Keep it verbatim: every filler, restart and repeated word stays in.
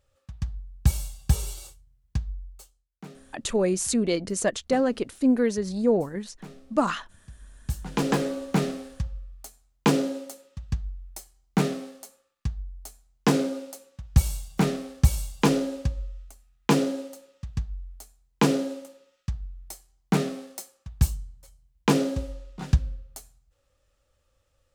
A toy suited to such delicate fingers as yours? Bah!